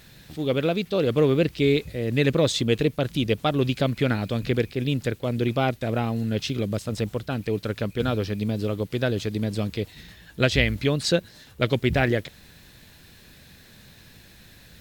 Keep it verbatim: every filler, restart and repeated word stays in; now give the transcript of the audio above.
Fuga per la vittoria proprio perché eh, nelle prossime tre partite, parlo di campionato anche perché l'Inter quando riparte avrà un ciclo abbastanza importante, oltre al campionato c'è di mezzo la Coppa Italia, c'è di mezzo anche la Champions, la Coppa Italia